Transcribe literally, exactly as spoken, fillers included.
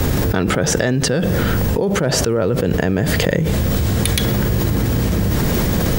and press enter, or press the relevant M F K.